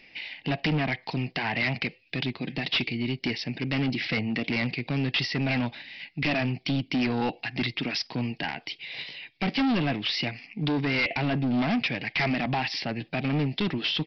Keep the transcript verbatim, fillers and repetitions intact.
la pena raccontare, anche per ricordarci che i diritti è sempre bene difenderli, anche quando ci sembrano garantiti o addirittura scontati. Partiamo dalla Russia, dove alla Duma, cioè la Camera bassa del Parlamento russo,